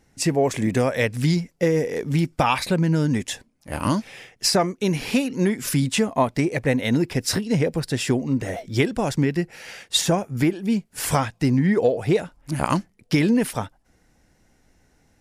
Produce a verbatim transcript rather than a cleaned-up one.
til vores lyttere, at vi, øh, vi barsler med noget nyt. Ja. Som en helt ny feature, og det er blandt andet Katrine her på stationen, der hjælper os med det, så vil vi fra det nye år her, ja. gældende fra